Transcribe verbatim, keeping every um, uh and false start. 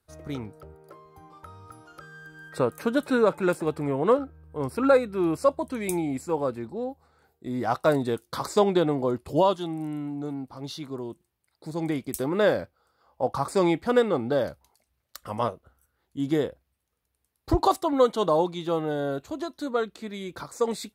스프링. 자, 초제트 아킬레스 같은 경우는 어, 슬라이드 서포트 윙이 있어가지고 이 약간 이제 각성되는 걸 도와주는 방식으로 구성되어 있기 때문에 어, 각성이 편했는데, 아마 이게 풀 커스텀 런처 나오기 전에 초제트 발키리 각성시